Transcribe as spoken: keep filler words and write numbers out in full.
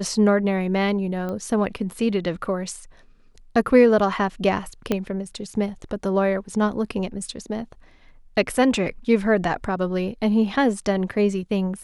Just an ordinary man, you know, somewhat conceited, of course. A queer little half-gasp came from Mister Smith, but the lawyer was not looking at Mister Smith. Eccentric, you've heard that probably, and he has done crazy things.